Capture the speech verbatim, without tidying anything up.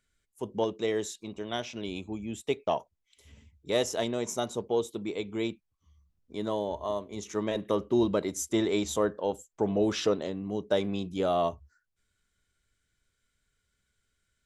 football players internationally who use TikTok. Yes, I know it's not supposed to be a great, you know, um, instrumental tool, but it's still a sort of promotion and multimedia